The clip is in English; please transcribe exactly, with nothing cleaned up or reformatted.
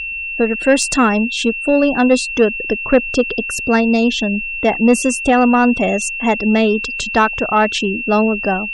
For the first time, she fully understood the cryptic explanation that Missus Talamantes had made to Doctor Archie long ago.